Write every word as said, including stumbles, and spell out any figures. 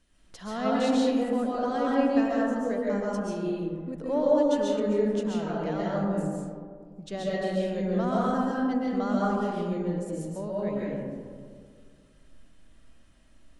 Time she fought lively battles of repartee with all the children from Charlie Gowans. Janet humored Martha, and Martha humored Missus Orgreave.